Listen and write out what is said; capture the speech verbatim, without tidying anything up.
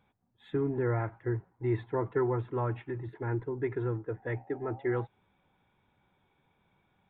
Soon thereafter, the structure was largely dismantled because of defective materials.